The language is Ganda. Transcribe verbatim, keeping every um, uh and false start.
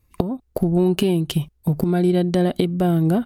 o ku bunkenke okumalira ddala ebbanga